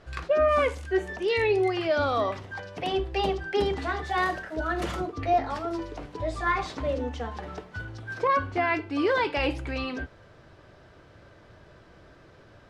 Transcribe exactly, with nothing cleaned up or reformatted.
Yes, the steering wheel. Beep, beep, beep. Jack, Jack, want to get on this ice cream truck? Jack, Jack, do you like ice cream?